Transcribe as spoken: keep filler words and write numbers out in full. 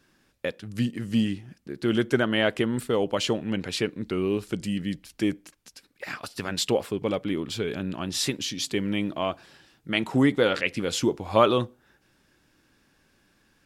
at vi, vi, det er jo lidt det der med at gennemføre operationen, men patienten døde, fordi vi, det, ja, det var en stor fodboldoplevelse, og en, og en sindssyg stemning, og man kunne ikke være rigtig være sur på holdet.